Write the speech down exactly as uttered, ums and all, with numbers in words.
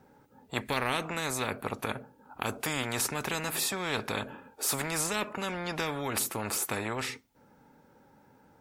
И парадная заперта, а ты, несмотря на все это, с внезапным недовольством встаешь.